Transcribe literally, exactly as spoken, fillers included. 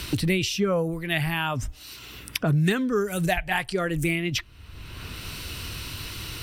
On today's show, we're going to have a member of that Backyard Advantage